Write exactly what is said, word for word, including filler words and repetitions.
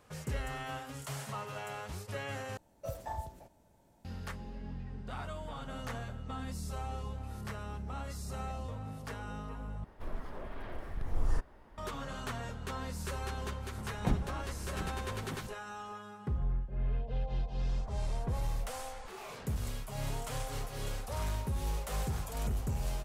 Dance, my last dance. I don't wanna let myself down, myself down. I don't wanna let myself down, myself down.